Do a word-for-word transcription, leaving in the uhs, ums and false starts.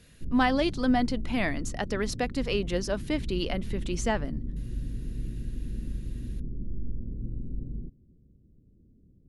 My late lamented parents at the respective ages of fifty and fifty-seven.